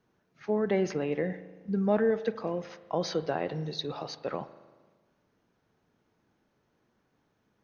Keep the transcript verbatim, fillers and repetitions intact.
Four days later, the mother of the calf also died in the zoo hospital.